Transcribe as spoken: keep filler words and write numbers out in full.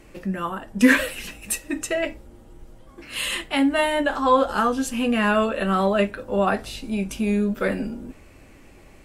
not do anything today. And then I'll I'll just hang out and I'll like watch YouTube and